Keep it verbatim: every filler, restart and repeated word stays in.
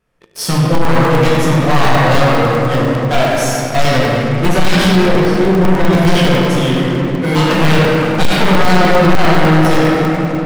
some form of some Y, X, A, is actually a little more beneficial to you. And after a while,